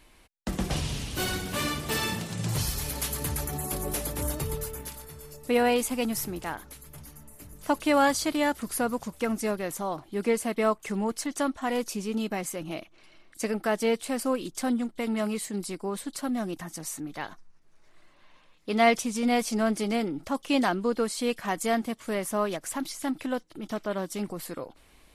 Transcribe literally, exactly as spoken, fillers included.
브이오에이 세계뉴스입니다. 터키와 시리아 북서부 국경 지역에서 육 일 새벽 규모 칠 점 팔의 지진이 발생해 지금까지 최소 이천육백 명이 숨지고 수천 명이 다쳤습니다. 이날 지진의 진원지는 터키 남부 도시 가지안테프에서 약 삼십삼 킬로미터 떨어진 곳으로